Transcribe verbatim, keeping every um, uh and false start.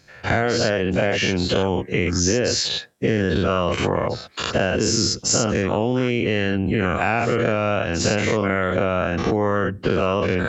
Parasite infections don't exist in the developed world. That is something only in, you know, Africa and Central America and poor developing